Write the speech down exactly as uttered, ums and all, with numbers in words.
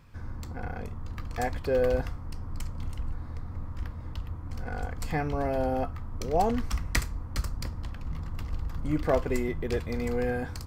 uh, actor, uh, camera one, U property, edit anywhere,